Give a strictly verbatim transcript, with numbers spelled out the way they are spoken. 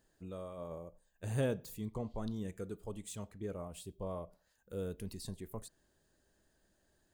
لا هاد في une compagnie كا دو برودكسيون كبيره je sais pas twentieth century fox